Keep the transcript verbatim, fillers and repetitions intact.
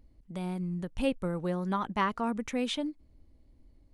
Then the paper will not back arbitration?